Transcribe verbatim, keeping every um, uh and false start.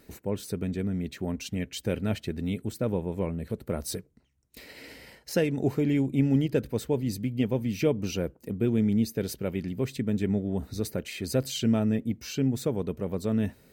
W Polsce będziemy mieć łącznie czternaście dni ustawowo wolnych od pracy. Sejm uchylił immunitet posłowi Zbigniewowi Ziobrze. Były minister sprawiedliwości będzie mógł zostać zatrzymany i przymusowo doprowadzony